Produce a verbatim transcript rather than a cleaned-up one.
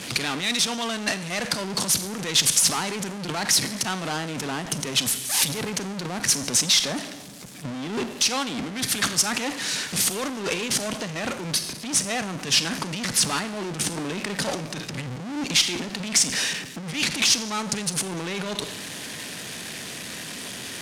Genau, wir haben schon mal einen, einen Herr gehabt, Lukas Moore, der ist auf zwei Rädern unterwegs. Heute haben wir einen in der Leitung, der ist auf vier Rädern unterwegs. Und das ist der Neil Johnny. Wir müssen vielleicht noch sagen, Formel E fährt der Herr. Und bisher haben der Schneck und ich zweimal über Formel E geredet und der Tribun ist dort nicht dabei gewesen. Im wichtigsten Moment, wenn es um Formel E geht,